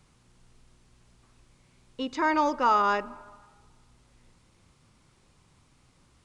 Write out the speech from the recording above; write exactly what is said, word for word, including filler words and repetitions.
Eternal God,